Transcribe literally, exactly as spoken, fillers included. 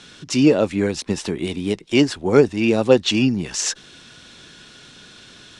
idea of yours, Mister Idiot, is worthy of a genius.